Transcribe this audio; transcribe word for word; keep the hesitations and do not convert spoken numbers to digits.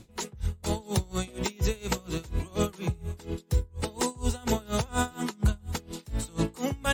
Oh, you deserve all the glory. Oh, Zamoyo wanga. So kumba